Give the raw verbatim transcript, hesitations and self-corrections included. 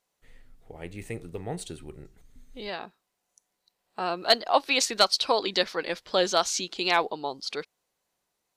Why do you think that the monsters wouldn't? Yeah. Um, and obviously that's totally different if players are seeking out a monster.